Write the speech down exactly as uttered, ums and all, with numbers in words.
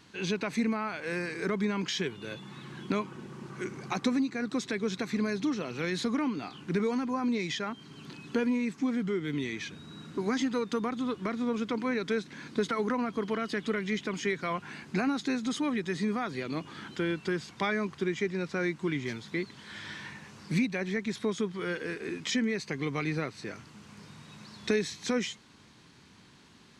że ta firma y, robi nam krzywdę. No, y, a to wynika tylko z tego, że ta firma jest duża, że jest ogromna. Gdyby ona była mniejsza, pewnie jej wpływy byłyby mniejsze. Właśnie to, to bardzo, bardzo dobrze to powiedział. To jest, to jest ta ogromna korporacja, która gdzieś tam przyjechała. Dla nas to jest dosłownie, to jest inwazja. No. To, to jest pająk, który siedzi na całej kuli ziemskiej. Widać, w jaki sposób, e, e, czym jest ta globalizacja. To jest coś,